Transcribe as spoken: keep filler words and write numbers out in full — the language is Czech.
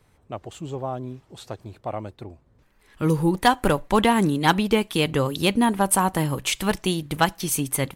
na posuzování ostatních parametrů. Lhůta pro podání nabídek je do dvacátého čtvrtého čtvrtého dva tisíce